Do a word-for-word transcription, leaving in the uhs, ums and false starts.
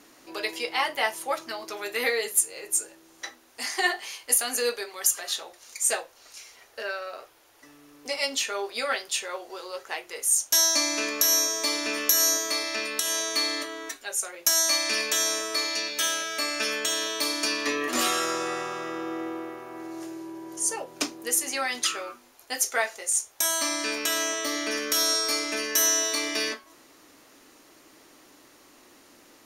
But if you add that fourth note over there, it's it's it sounds a little bit more special. So uh, the intro, your intro, will look like this. Oh, sorry. So this is your intro. Let's practice.